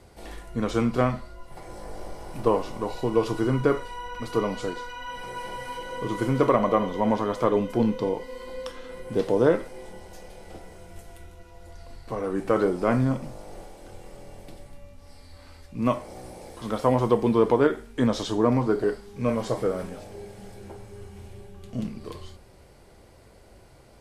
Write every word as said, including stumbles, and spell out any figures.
Y nos entran dos, lo, lo suficiente, esto era un seis. Lo suficiente para matarnos. Vamos a gastar un punto de poder para evitar el daño. No, pues gastamos otro punto de poder y nos aseguramos de que no nos hace daño. Un, dos.